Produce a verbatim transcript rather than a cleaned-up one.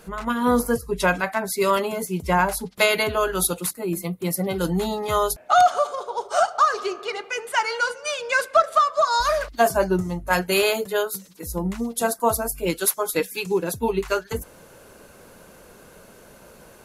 mamados de escuchar la canción y decir ya, supérelo, los otros que dicen piensen en los niños. Oh, ¿alguien quiere pensar en los niños, por favor? La salud mental de ellos, que son muchas cosas que ellos por ser figuras públicas les